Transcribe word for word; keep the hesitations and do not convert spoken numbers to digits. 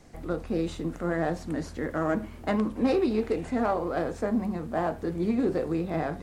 location for us, Mister Owen. And maybe you could tell uh, something about the view that we have